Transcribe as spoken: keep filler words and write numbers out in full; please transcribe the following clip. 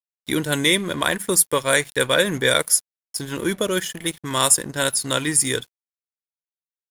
Die Unternehmen im Einflussbereich der Wallenbergs sind in überdurchschnittlichem Maße internationalisiert.